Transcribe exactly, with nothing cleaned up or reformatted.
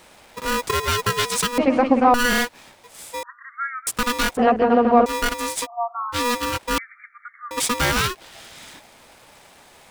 się zachowało. Na pewno była